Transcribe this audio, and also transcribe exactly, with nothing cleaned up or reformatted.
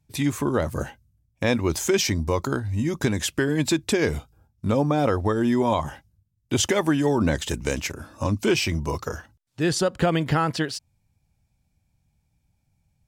with you forever. And with Fishing Booker, you can experience it too, no matter where you are. Discover your next adventure on Fishing Booker. This upcoming concert